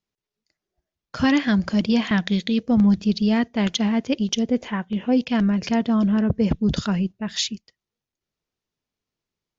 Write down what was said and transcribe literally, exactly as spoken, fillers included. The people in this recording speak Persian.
کار همکاری حقیقی با مدیریت در جهت ایجاد تغییرهایی که عملکرد آنها را بهبود خواهید بخشید.